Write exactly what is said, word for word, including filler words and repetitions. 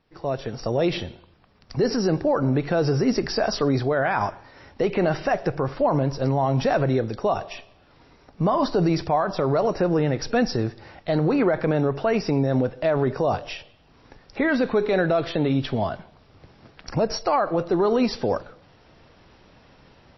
clutch installation. This is important because as these accessories wear out, they can affect the performance and longevity of the clutch. Most of these parts are relatively inexpensive, and we recommend replacing them with every clutch. Here's a quick introduction to each one. Let's start with the release fork.